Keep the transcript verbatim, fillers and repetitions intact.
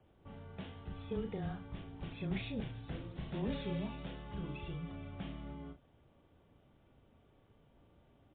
修德、求是、博学、笃行。